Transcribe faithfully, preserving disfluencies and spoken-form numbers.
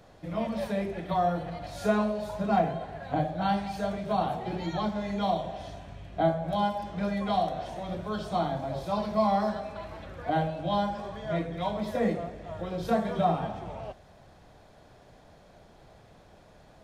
No mistake, the car sells tonight at nine seventy-five. Give me one million dollars. At one million dollars for the first time. I sell the car at one, make no mistake, for the second time.